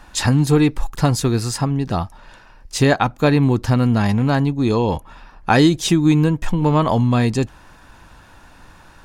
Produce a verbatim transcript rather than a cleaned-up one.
잔소리 폭탄 속에서 삽니다. 제 앞가림 못하는 나이는 아니고요. 아이 키우고 있는 평범한 엄마이자